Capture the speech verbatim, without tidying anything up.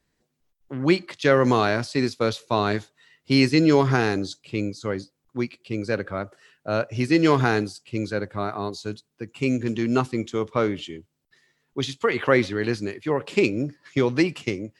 Weak Jeremiah, see this verse five. He is in your hands, King, sorry, weak King Zedekiah. Uh, he's in your hands, King Zedekiah answered. The king can do nothing to oppose you. Which is pretty crazy, really, isn't it? If you're a king, you're the king,